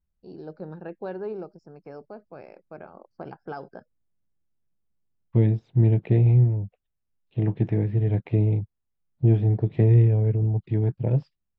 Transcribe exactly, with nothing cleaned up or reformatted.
Y lo que más recuerdo y lo que se me quedó pues fue, fueron- fue la flauta. Pues mira que, que lo que te iba a decir era que yo siento que debe haber un motivo detrás,